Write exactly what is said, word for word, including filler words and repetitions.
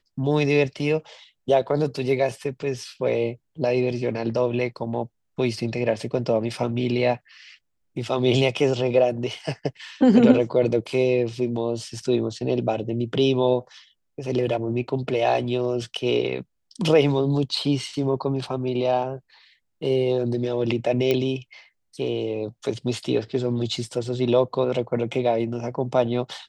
muy divertido. Ya cuando tú llegaste, pues fue la diversión al doble, cómo pudiste integrarse con toda mi familia, mi familia que es re grande. Pero recuerdo que fuimos, estuvimos en el bar de mi primo, que celebramos mi cumpleaños, que reímos muchísimo con mi familia, eh, donde mi abuelita Nelly, que pues mis tíos que son muy chistosos y locos. Recuerdo que Gaby nos acompañó.